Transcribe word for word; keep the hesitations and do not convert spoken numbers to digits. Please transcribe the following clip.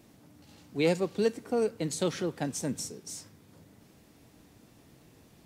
We have a political and social consensus